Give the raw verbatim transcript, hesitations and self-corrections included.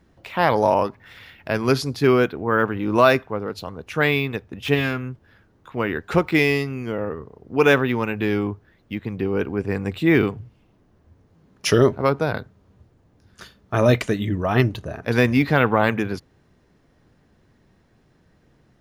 catalog and listen to it wherever you like, whether it's on the train, at the gym, while you're cooking, or whatever you want to do, you can do it within the queue. True. How about that? I like that you rhymed that. And then you kind of rhymed it as...